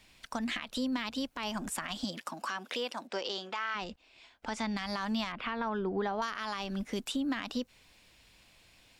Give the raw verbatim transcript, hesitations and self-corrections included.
ค้นหาที่มาที่ไปของสาเหตุของความเครียดของตัวเองได้เพราะฉะนั้นแล้วเนี่ยถ้าเรารู้แล้วว่าอะไรมันคือที่มาที่